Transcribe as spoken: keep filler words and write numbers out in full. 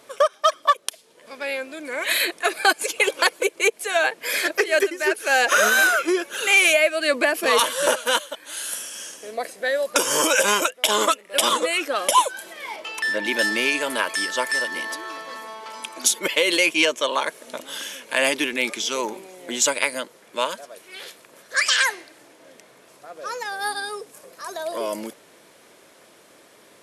Wat ben je aan het doen, hè? Misschien laat hij niet zo. Je had een beffen. Nee, hij wilde je beffen. Je mag erbij wel. Dat was een neger. Ik ben liever neger net hier, zag je dat niet? Dus wij liggen hier te lachen. En hij doet in één keer zo. Maar je zag echt een... Wat? Hallo! Hallo! Hallo! Oh, moet...